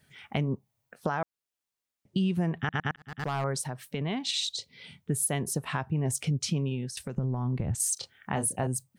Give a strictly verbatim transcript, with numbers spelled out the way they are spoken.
And flowers, even as flowers have finished, the sense of happiness continues for the longest as, as